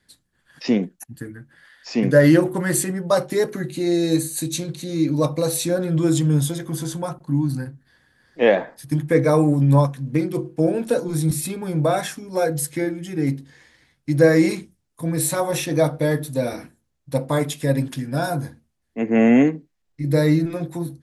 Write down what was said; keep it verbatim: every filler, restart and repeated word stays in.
Sim, entendeu? E sim. daí eu comecei a me bater porque você tinha que o Laplaciano em duas dimensões é como se fosse uma cruz, né? É, Você tem que pegar o nó bem do ponta, os em cima, o embaixo, o lado esquerdo e o direito. E daí começava a chegar perto da, da parte que era inclinada, uhum, e daí não.